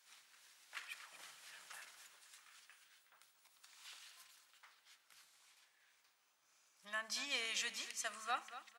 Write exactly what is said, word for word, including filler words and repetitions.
Lundi et jeudi, ça vous va ?